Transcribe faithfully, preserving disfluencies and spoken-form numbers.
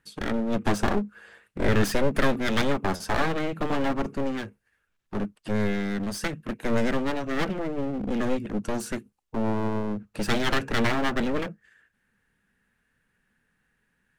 en el pasado. Eh, recién creo que el año pasado vi como la oportunidad, porque no sé, porque me dieron ganas de verlo y, y lo vi. Entonces, como quizás ya reestrenado una película,